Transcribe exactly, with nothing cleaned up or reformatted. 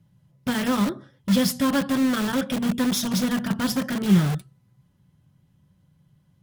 Però ja estava tan malalt que ni tan sols era capaç de caminar.